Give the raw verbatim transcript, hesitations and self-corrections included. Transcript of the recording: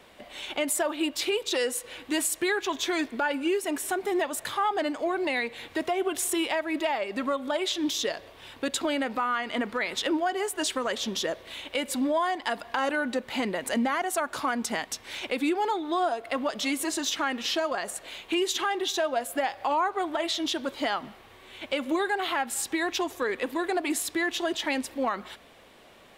And so he teaches this spiritual truth by using something that was common and ordinary that they would see every day, the relationship between a vine and a branch. And what is this relationship? It's one of utter dependence, and that is our content. If you want to look at what Jesus is trying to show us, he's trying to show us that our relationship with him, if we're going to have spiritual fruit, if we're going to be spiritually transformed,